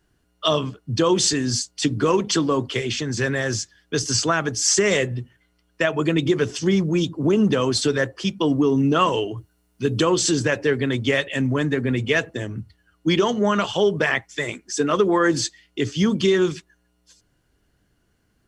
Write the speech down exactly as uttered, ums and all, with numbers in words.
of doses to go to locations. And as Mister Slavitz said, that we're going to give a three-week window so that people will know the doses that they're going to get and when they're going to get them. We don't want to hold back things. In other words, if you give